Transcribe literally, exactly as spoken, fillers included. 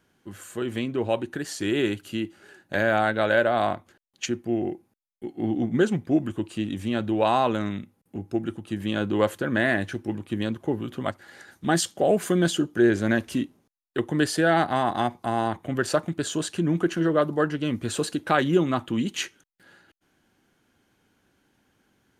foi vendo o hobby crescer, que é, a galera, tipo, o, o mesmo público que vinha do Alan, o público que vinha do Aftermath, o público que vinha do Covil e tudo mais. Mas qual foi minha surpresa, né? Que eu comecei a, a, a conversar com pessoas que nunca tinham jogado board game, pessoas que caíam na Twitch